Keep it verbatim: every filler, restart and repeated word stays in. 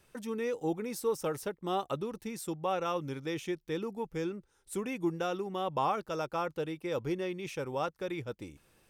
નાગાર્જુને ઓગણીસસો સડસઠમાં અદુર્થી સુબ્બા રાવ નિર્દેશિત તેલુગુ ફિલ્મ સુડીગુન્ડાલુમાં બાળ કલાકાર તરીકે અભિનયની શરૂઆત કરી હતી.